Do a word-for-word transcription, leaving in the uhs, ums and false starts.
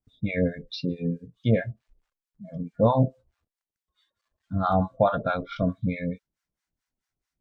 here to here. There we go. Um, what about from here